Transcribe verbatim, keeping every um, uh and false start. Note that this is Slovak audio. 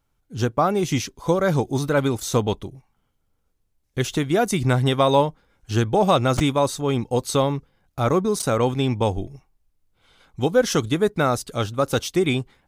že Pán Ježiš chorého uzdravil v sobotu. Ešte viac ich nahnevalo, že Boha nazýval svojím otcom a robil sa rovným Bohu. Vo veršoch devätnásť až dvadsaťštyri